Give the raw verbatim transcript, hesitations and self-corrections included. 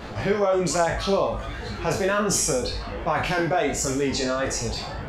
Who owns their club has been answered by Ken Bates of Leeds United.